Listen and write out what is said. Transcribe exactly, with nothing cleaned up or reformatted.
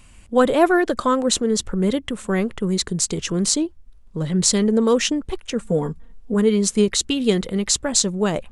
Whatever the congressman is permitted to frank to his constituency, let him send in the motion picture form when it is the expedient and expressive way.